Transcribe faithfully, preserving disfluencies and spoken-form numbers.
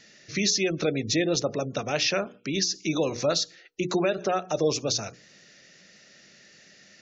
Edifici entre mitgeres de planta baixa, pis i golfes i coberta a dos vessants.